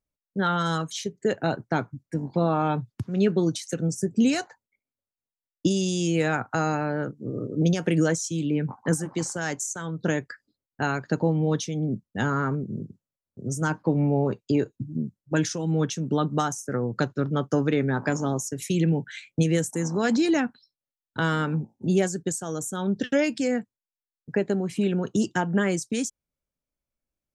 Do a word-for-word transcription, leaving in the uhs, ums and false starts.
А, в четы а, так, в мне было четырнадцать лет, и, а, меня пригласили записать саундтрек, а, к такому очень, ам, знакомому и большому очень блокбастеру, который на то время оказался фильму «Невеста из Вуадиля». Ам, я записала саундтреки к этому фильму, и одна из песен